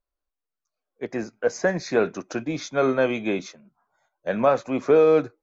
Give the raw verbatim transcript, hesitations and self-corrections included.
It is essential to traditional navigation and must be filled